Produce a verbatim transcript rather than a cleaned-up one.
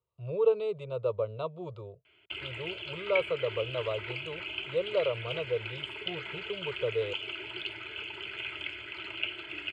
ಮೂರನೇ ದಿನದ ಬಣ್ಣ ಬೂದು. ಇದು ಉಲ್ಲಾಸದ ಬಣ್ಣವಾಗಿದ್ದು ಎಲ್ಲರ ಮನದಲ್ಲಿ ಸ್ಫೂರ್ತಿ ತುಂಬುತ್ತದೆ.